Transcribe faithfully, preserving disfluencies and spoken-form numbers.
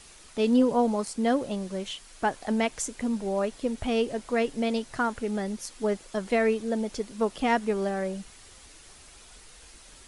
They knew almost no English, but a Mexican boy can pay a great many compliments with a very limited vocabulary.